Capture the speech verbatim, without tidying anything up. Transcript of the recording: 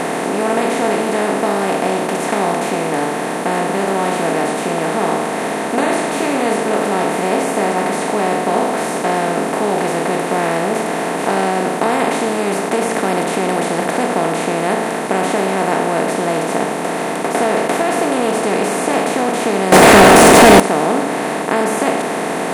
You want to make sure that you don't buy a guitar tuner, um, but otherwise you won't be able to tune your harp. Most tuners look like this. There's like a square box. Um, Korg is a good brand. Um, I actually use this kind of tuner, which is a clip-on tuner, but I'll show you how that works later. So first thing you need to do is set your tuner, turn it on, and set